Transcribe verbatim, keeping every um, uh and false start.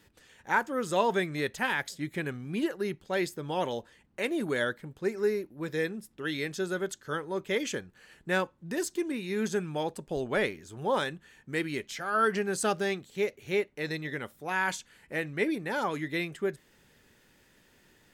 After resolving the attacks, you can immediately place the model anywhere completely within three inches of its current location. Now, this can be used in multiple ways. One, maybe you charge into something, hit, hit, and then you're going to flash, and maybe now you're getting to a